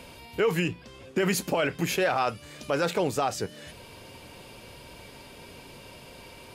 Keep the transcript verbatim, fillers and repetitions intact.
Eu vi. Teve spoiler, puxei errado. Mas acho que é um Zacian.